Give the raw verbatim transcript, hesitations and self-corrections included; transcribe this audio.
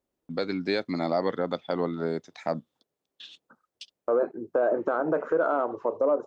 بدل ديت من ألعاب الرياضة الحلوة اللي تتحب. طب انت انت عندك فرقة مفضلة